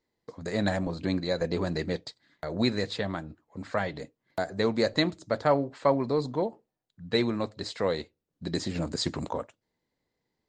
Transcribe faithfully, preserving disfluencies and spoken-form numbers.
of the N I M was doing the other day when they met uh, with their chairman on Friday. Uh, there will be attempts, but how far will those go? They will not destroy the decision of the Supreme Court.